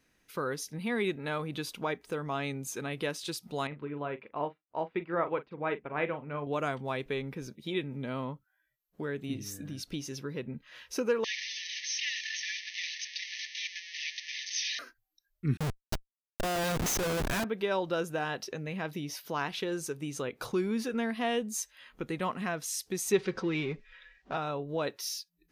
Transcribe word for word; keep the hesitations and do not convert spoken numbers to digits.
first, and Harry didn't know. He just wiped their minds, and I guess just blindly, like, I'll I'll figure out what to wipe, but I don't know what I'm wiping, because he didn't know where these yeah. these pieces were hidden. So they're like... uh, so Abigail does that, and they have these flashes of these, like, clues in their heads, but they don't have specifically uh, what